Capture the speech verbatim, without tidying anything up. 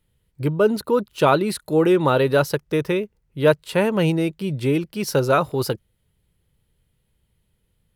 Gibbons को चालीस कोड़े मारे जा सकते थे या छः महीने की जेल की सजा हो सकती थी।